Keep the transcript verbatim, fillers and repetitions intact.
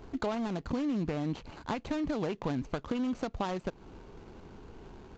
Going on a cleaning binge, I turned to Lakeland's for cleaning supplies